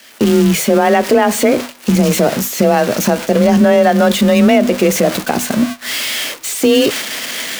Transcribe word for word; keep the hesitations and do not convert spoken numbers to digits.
y se va a la clase y ahí se va, se va, o sea, terminas nueve de la noche, nueve y media, te quieres ir a tu casa, ¿no? Si